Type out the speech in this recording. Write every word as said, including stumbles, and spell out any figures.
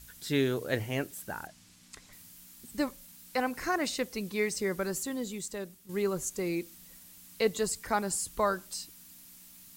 to enhance that. The, and I'm kind of shifting gears here, but as soon as you said real estate, it just kind of sparked